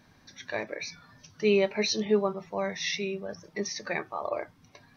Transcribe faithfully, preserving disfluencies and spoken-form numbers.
subscribers. The person who won before, she was an Instagram follower.